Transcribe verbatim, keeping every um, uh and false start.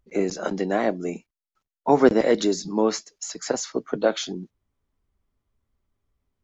is undeniably Over the Edge's most successful production.